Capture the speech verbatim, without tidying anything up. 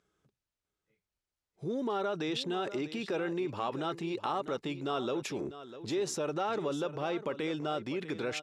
હું મારા દેશના એકીકરણની ભાવનાથી આ પ્રતિજ્ઞા લઉં છું, જે સરદાર વલ્લભભાઈ પટેલના દીર્ઘદ્રષ્ટિ